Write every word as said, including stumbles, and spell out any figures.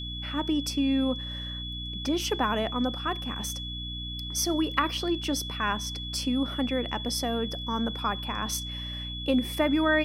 happy to dish about it on the podcast. So we actually just passed two hundred episodes on the podcast. In February,